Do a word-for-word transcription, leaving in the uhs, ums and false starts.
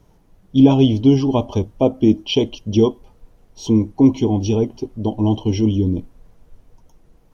Il arrive deux jours après Papé Cheikh Diop, son concurrent direct dans l'entrejeu lyonnais.